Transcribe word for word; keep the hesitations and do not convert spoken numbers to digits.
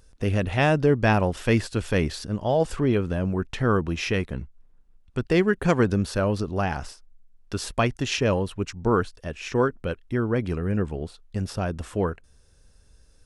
They had had their battle face to face, and all three of them were terribly shaken. But they recovered themselves at last, despite the shells which burst at short but irregular intervals inside the fort.